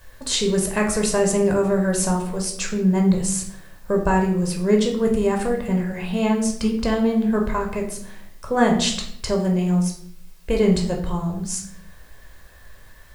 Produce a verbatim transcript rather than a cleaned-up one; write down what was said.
she was exercising over herself was tremendous. Her body was rigid with the effort, and her hands, deep down in her pockets, clenched till the nails bit into the palms.